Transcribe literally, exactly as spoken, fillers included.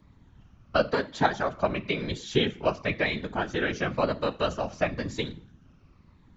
A third charge of committing mischief was taken into consideration for the purpose of sentencing.